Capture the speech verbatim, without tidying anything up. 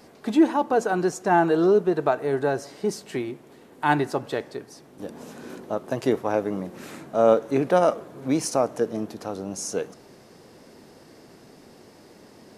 Could you help us understand a little bit about ERDA's history and its objectives? Yeah. Uh, thank you for having me. Uh, ERDA, we started in two thousand six.